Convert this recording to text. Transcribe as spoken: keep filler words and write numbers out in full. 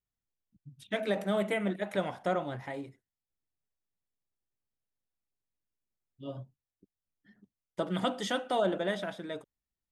شكلك ناوي تعمل أكلة محترمة الحقيقة. اه. طب نحط شطة ولا بلاش عشان لا يكون؟